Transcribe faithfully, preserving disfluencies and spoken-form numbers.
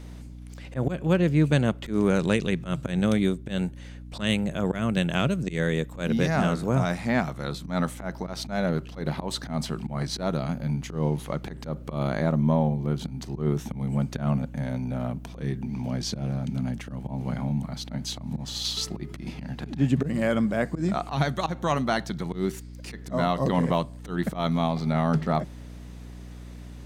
And what what have you been up to uh, lately, Bump? I know you've been playing around and out of the area quite a bit yeah, now as well. I have. As a matter of fact, last night I played a house concert in Wayzata and drove. I picked up uh, Adam Moe, lives in Duluth, and we went down and uh, played in Wayzata, and then I drove all the way home last night, so I'm a little sleepy here today. Did you bring Adam back with you? Uh, I, I brought him back to Duluth, kicked him oh, out, okay. going about thirty-five miles an hour, dropped